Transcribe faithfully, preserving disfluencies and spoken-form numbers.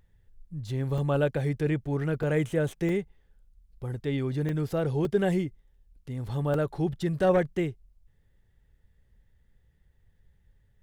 जेव्हा मला काहीतरी पूर्ण करायचे असते, पण ते योजनेनुसार होत नाही, तेव्हा मला खूप चिंता वाटते.